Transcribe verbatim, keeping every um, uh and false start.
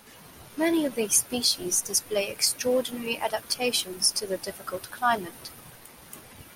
Many of these species display extraordinary adaptations to the difficult climate.